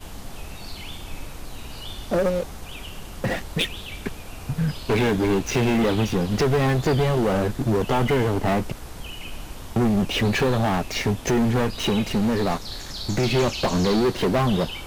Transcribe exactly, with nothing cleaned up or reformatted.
呃，不是不是，其实也不行。这边这边我我到这儿我才，如果你停车的话，停自行车停停的是吧？你必须要绑着一个铁棒子，